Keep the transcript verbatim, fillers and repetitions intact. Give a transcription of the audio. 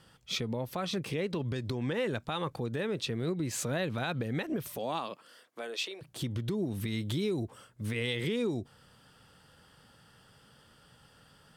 שבהופעה של קריאייטור, בדומה לפעם הקודמת שהם היו בישראל, והיה באמת מפואר, ואנשים כיבדו והגיעו והריעו,